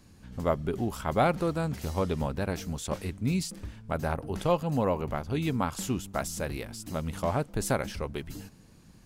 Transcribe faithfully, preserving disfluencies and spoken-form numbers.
و به او خبر دادند که حال مادرش مساعد نیست و در اتاق مراقبت‌های مخصوص بستری است و می‌خواهد پسرش را ببیند.